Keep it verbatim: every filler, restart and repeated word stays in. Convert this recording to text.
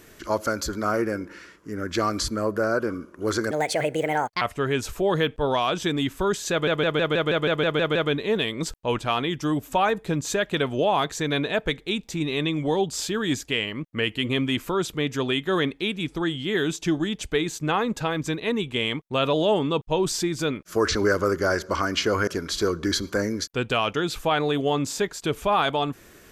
offensive night, and you know John smelled that and wasn't going to let Shohei beat him at all. After his four-hit barrage in the first seven, seven, seven, seven, seven, seven, seven innings, Ohtani drew five consecutive walks in an epic eighteen-inning World Series game, making him the first major leaguer in eighty-three years to reach base nine times in any game, let alone the postseason. Fortunately, we have other guys behind Shohei who can still do some things. The Dodgers finally won six to five on